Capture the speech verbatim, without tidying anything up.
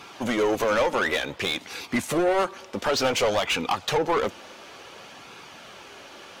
movie over and over again, Pete. Before the presidential election, October of